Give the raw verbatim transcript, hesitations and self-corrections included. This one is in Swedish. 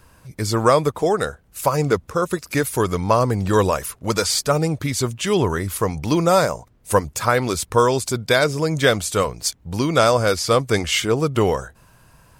is around the corner. Find the perfect gift for the mom in your life with a stunning piece of jewelry from Blue Nile. From timeless pearls to dazzling gemstones, Blue Nile has something she'll adore.